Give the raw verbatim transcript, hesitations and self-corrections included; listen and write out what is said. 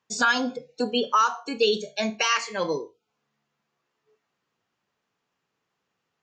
designed to be up-to-date and fashionable.